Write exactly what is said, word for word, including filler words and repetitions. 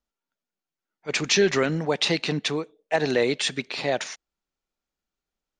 Her two children were taken to Adelaide to be cared for.